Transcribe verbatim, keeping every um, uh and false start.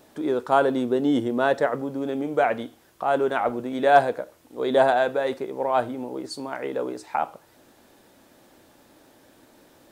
إذ قال لبنيه ما تعبدون من بعدي قالوا نعبد إلهك وإله آبائك إبراهيم وإسماعيل وإسحاق